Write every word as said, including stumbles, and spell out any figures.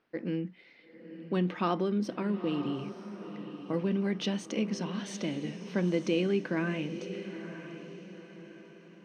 Curtain when problems are weighty or when we're just exhausted from the daily grind.